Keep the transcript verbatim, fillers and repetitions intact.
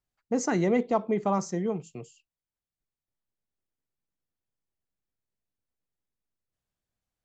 Mesela yemek yapmayı falan seviyor musunuz?